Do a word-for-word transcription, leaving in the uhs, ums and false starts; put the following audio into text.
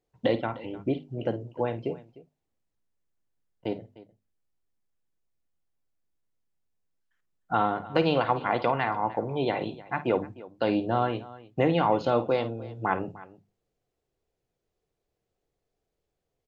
để cho thầy biết thông tin của em trước. Thì à, tất nhiên là không phải chỗ nào họ cũng như vậy, áp dụng tùy nơi. Nếu như hồ sơ của em mạnh